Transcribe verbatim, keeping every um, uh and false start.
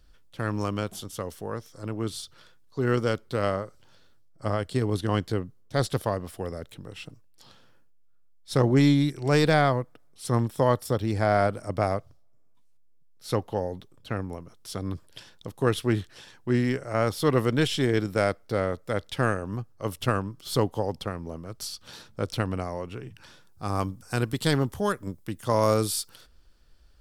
term limits and so forth. And it was clear that uh, uh, IKEA was going to testify before that commission. So we laid out some thoughts that he had about so-called term limits. And of course, we we uh, sort of initiated that uh, that term of term so-called term limits, that terminology. Um, and it became important because